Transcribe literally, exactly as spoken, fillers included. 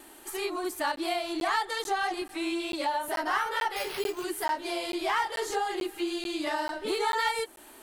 Si vous saviez, il y a de jolies filles. Saint-Barnabé, si vous saviez, il y a de jolies filles. Il y en a eu